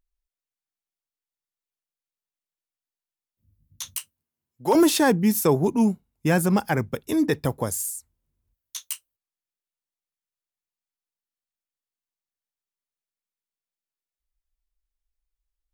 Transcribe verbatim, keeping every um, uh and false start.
Goma sha biyu sau huɗu ya zama arba'in da takwas.